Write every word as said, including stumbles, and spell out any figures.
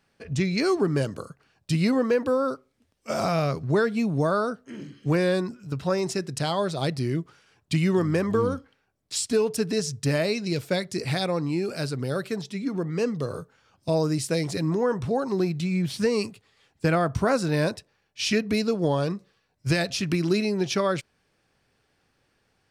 Do you remember? Do you remember uh, where you were when the planes hit the towers? I do. Do you remember mm-hmm. still to this day the effect it had on you as Americans? Do you remember all of these things? And more importantly, do you think that our president should be the one that should be leading the charge?